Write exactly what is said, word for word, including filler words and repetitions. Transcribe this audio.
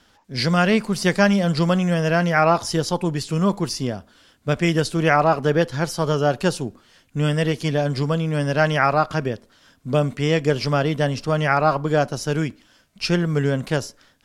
ژمارەی کورسیەکانی ئەنجومەنی نوێنەرانی عێراق سێسەد و بیست و نۆ کورسیە. بەپێی دەستوری عێراق دەبێت هەر سەد هەزار کەس و نوێنەرێکی لە ئەنجومەنی نوێنەرانی عێراق هەبێت. بەم پێیە گەر ژمارەی دانیشتوانی عێراق بگاتە سەرووی چل ملیۆن کەس